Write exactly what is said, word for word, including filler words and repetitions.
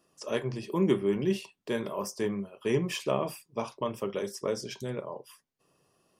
Das ist eigentlich ungewöhnlich, denn aus dem R E M-Schlaf wacht man vergleichsweise schnell auf.